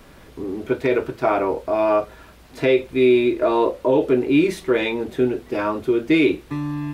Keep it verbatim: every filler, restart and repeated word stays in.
potato potato. Uh, take the uh, open E string and tune it down to a D.